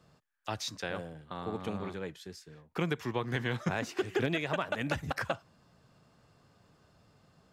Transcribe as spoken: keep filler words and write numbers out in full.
아 진짜요? 네, 아. 고급 정보를 제가 입수했어요. 그런데 불박 내면 아이씨 그런 얘기 하면 안 된다니까.